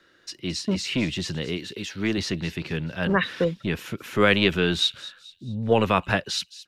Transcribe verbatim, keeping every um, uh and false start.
is is huge, isn't it? It's it's really significant, and Massive. you know, for, for any of us, one of our pets